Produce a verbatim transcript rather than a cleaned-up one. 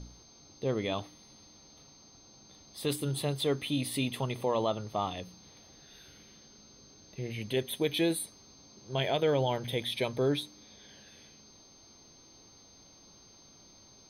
There we go. System sensor P C two four one one five. Here's your dip switches. My other alarm takes jumpers.